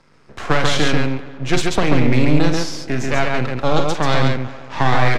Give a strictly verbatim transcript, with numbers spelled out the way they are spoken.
depression, just plain meanness is at an all-time high